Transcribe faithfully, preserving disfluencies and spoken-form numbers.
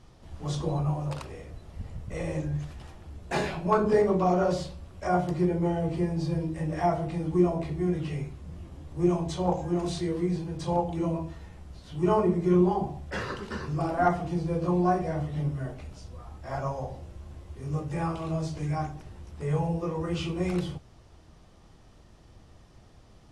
what's going on over there. And one thing about us African Americans and, and Africans, we don't communicate. We don't talk. We don't see a reason to talk. We don't. We don't even get along. There's a lot of Africans that don't like African Americans at all. They look down on us. They got their own little racial names.